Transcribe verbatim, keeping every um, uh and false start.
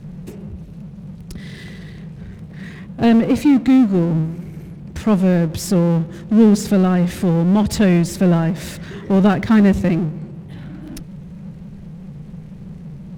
Um, if you Google proverbs or rules for life or mottos for life or that kind of thing,